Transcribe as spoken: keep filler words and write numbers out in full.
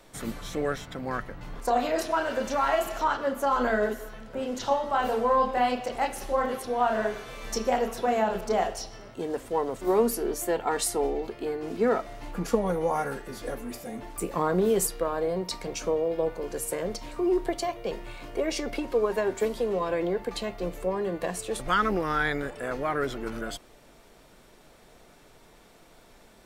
from source to market. So here's one of the driest continents on Earth being told by the World Bank to export its water to get its way out of debt. In the form of roses that are sold in Europe. Controlling water is everything. The army is brought in to control local dissent. Who are you protecting? There's your people without drinking water, and you're protecting foreign investors. The bottom line, uh, water is a good investment.